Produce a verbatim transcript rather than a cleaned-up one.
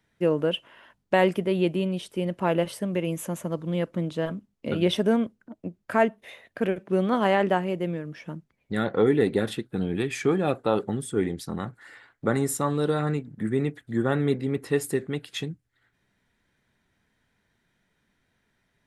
yıldır. Belki de yediğin içtiğini paylaştığın bir insan sana bunu yapınca e, Evet. yaşadığın kalp kırıklığını hayal dahi edemiyorum şu an. Ya öyle, gerçekten öyle. Şöyle, hatta onu söyleyeyim sana. Ben insanlara hani güvenip güvenmediğimi test etmek için